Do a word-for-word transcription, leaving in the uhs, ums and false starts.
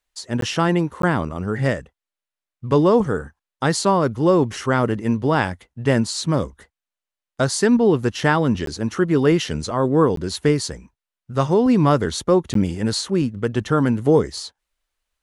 and a shining crown on her head. Below her, I saw a globe shrouded in black, dense smoke. A symbol of the challenges and tribulations our world is facing. The Holy Mother spoke to me in a sweet but determined voice.